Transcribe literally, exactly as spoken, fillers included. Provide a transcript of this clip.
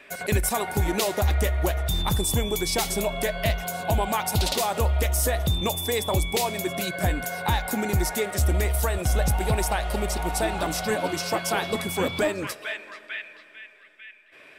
In the talent pool, you know that I get wet. I can swim with the sharks and not get et. On my marks, I just go, I don't get set. Not faced, I was born in the deep end. I ain't coming in this game just to make friends. Let's be honest, I ain't coming to pretend. I'm straight on these tracks, I ain't looking for a bend.